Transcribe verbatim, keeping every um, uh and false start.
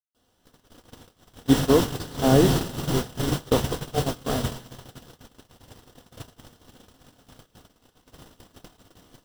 He broke his ties with news of the former friend.